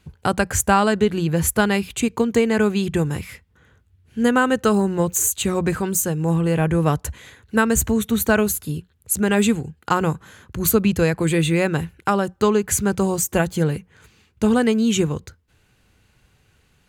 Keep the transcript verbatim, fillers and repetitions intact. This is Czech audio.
a tak stále bydlí ve stanech či kontejnerových domech. Nemáme toho moc, z čeho bychom se mohli radovat. Máme spoustu starostí. Jsme naživu, ano, působí to jako, že žijeme, ale tolik jsme toho ztratili. Tohle není život.